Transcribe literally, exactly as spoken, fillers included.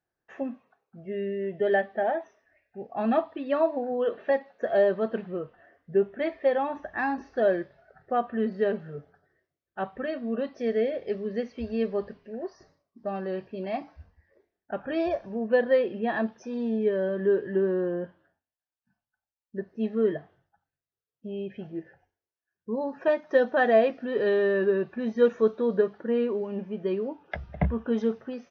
fond du, de la tasse. En appuyant, vous faites euh, votre vœu. De préférence un seul, pas plusieurs vœux. Après, vous retirez et vous essuyez votre pouce dans le Kleenex. Après, vous verrez, il y a un petit, euh, le, le, le petit vœu là, qui figure. Vous faites pareil, plus, euh, plusieurs photos de près ou une vidéo pour que je puisse